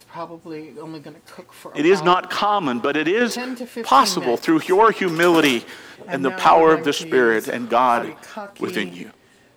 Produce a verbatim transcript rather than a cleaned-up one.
probably only going to cook for It is not common, but it is possible minutes. Through your humility and, and the power of the Spirit and God within you.